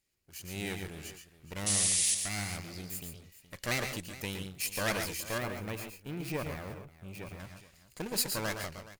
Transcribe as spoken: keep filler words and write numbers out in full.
os negros, brancos, pardos, enfim. É claro que tem histórias e histórias, mas em geral, em geral, quando você coloca